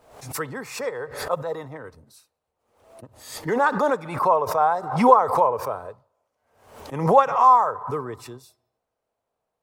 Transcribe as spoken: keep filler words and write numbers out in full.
for your share of that inheritance. You're not going to be qualified. You are qualified. And what are the riches?